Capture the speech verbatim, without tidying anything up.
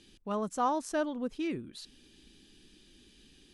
Well, it's all settled with Hughes.